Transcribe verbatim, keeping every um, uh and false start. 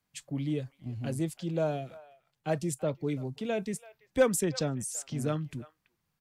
chukulia mm-hmm. as if kila artist ako hivyo. Kila artist pia mse chance, sikiza mtu.